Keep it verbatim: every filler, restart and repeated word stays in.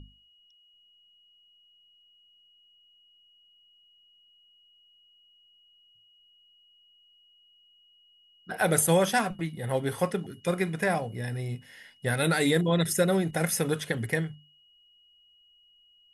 لا بس هو شعبي، يعني هو بيخاطب التارجت بتاعه يعني. يعني انا ايام وانا في ثانوي، انت عارف السندوتش كان بكام؟